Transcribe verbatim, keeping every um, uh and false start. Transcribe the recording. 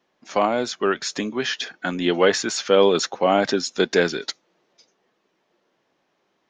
Fires were extinguished and the oasis fell as quiet as the desert.